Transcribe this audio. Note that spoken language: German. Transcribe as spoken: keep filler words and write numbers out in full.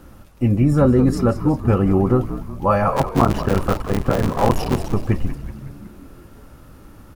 In dieser Legislaturperiode war er Obmann-Stellvertreter im Ausschuss für Petitionen.